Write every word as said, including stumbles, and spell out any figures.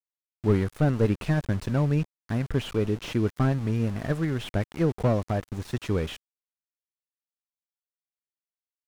Were your friend Lady Catherine to know me, I am persuaded she would find me in every respect ill qualified for the situation.